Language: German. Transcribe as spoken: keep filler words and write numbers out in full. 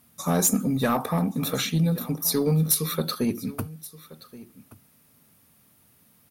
Reisen, um Japan in verschiedenen Funktionen zu vertreten.